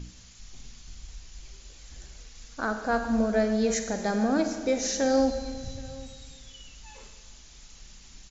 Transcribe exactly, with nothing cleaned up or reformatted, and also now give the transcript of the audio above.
А как муравьишка домой спешил.